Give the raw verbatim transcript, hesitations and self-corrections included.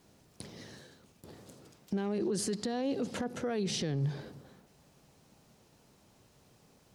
Now it was the day of preparation.